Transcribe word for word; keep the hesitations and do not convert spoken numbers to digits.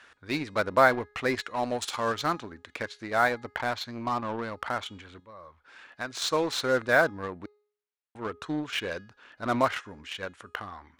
These, by the by, were placed almost horizontally to catch the eye of the passing monorail passengers above, and so served admirably over a tool shed and a mushroom shed for Tom.